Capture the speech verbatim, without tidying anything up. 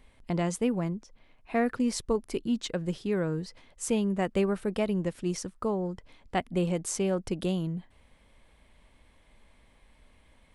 And as they went, Heracles spoke to each of the heroes, saying that they were forgetting the fleece of gold that they had sailed to gain.